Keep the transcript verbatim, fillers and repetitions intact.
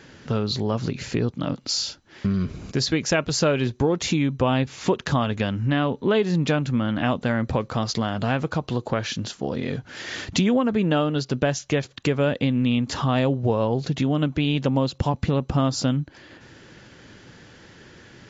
those lovely field notes. Mm. This week's episode is brought to you by Foot Cardigan. Now, ladies and gentlemen out there in podcast land, I have a couple of questions for you. Do you want to be known as the best gift giver in the entire world? Do you want to be the most popular person